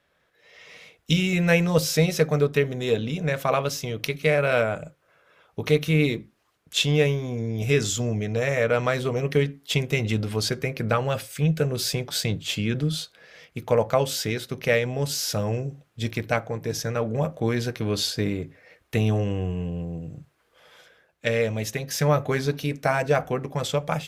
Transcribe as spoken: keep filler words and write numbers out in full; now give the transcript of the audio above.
E na inocência, quando eu terminei ali, né, falava assim, o que que era, o que que tinha em resumo, né? Era mais ou menos o que eu tinha entendido. Você tem que dar uma finta nos cinco sentidos e colocar o sexto, que é a emoção de que está acontecendo alguma coisa que você tem um. É, mas tem que ser uma coisa que está de acordo com a sua paixão.